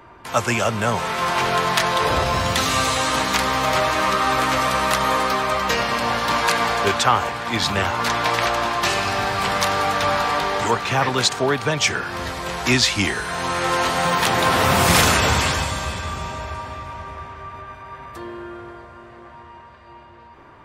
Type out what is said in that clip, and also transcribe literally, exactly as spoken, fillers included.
of the unknown. The time is now. Your catalyst for adventure is here.